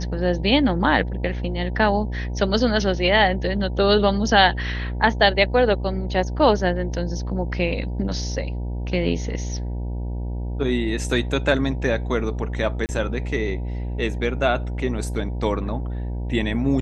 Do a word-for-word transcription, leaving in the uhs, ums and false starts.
cosas bien o mal, porque al fin y al cabo somos una sociedad, entonces no todos vamos a, a estar de acuerdo con muchas cosas, entonces como que, no sé, ¿qué dices? Estoy, estoy totalmente de acuerdo porque a pesar de que es verdad que nuestro entorno tiene mucho